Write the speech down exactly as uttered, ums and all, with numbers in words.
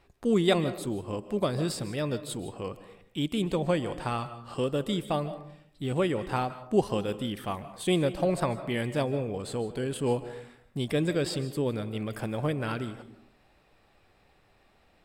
不一样的组合，不管是什么样的组合，一定都会有它合的地方，也会有它不合的地方。所以呢，通常别人这样问我的时候，我都会说，你跟这个星座呢，你们可能会哪里